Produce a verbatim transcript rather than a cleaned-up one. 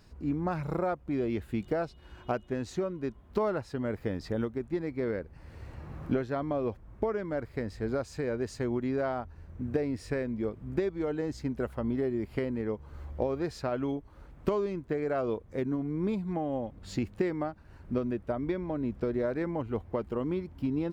y más rápida y eficaz atención de todas las emergencias, en lo que tiene que ver los llamados por emergencia, ya sea de seguridad, de incendio, de violencia intrafamiliar y de género o de salud, todo integrado en un mismo sistema donde también monitorearemos los cuatro mil quinientos